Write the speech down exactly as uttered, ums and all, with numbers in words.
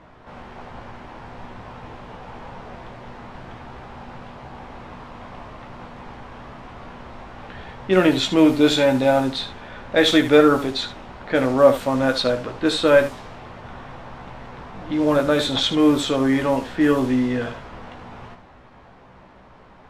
You don't need to smooth this end down. It's actually better if it's kind of rough on that side, but this side you want it nice and smooth so you don't feel the uh,